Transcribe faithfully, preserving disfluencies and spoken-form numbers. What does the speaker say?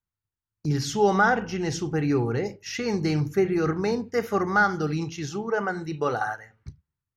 Il suo margine superiore scende inferiormente formando l'incisura mandibolare.